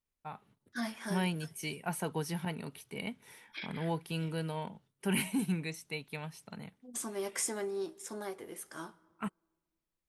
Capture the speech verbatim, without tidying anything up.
あ、はいはい。毎日朝ごじはんに起きて、あの、ウォーキングのトレーニングしていきましたね。その屋久島に備えてですか？